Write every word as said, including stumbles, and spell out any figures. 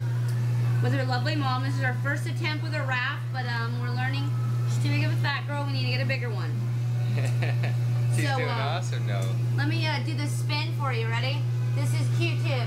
with her lovely mom. This is our first attempt with a raft, but um, we're learning. She's too big of a fat girl. We need to get a bigger one. She's so, doing uh, awesome, no? Let me uh, do the spin for you. Ready? This is Q-tip.